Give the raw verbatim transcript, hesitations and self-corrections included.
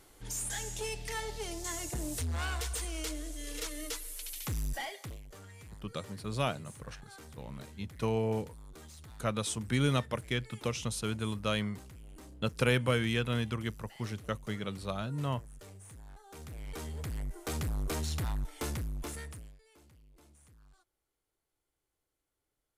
Utakmica zajedno prošle sezone i to kada su bili na parketu točno se vidjelo da im da trebaju jedan i drugi prokužiti kako igrati zajedno.